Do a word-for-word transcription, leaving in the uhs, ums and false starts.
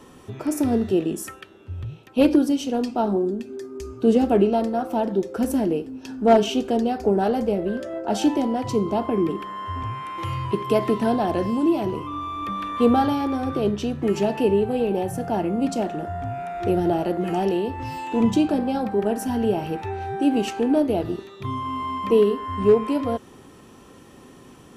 दुःख सहन केलीस. हे तुझे श्रम पाहून तुझ्या वडिलांना फार दुःख झाले व अशी कन्या कोणाला द्यावी अशी त्यांना चिंता पडली. इतक्यात तिथं नारद मुनी आले. हिमालयानं त्यांची पूजा केली व येण्याचं कारण विचारलं. तेव्हा नारद म्हणाले, तुमची कन्या उपवर झाली आहे, ती विष्णूंना द्यावी. ते योग्य वर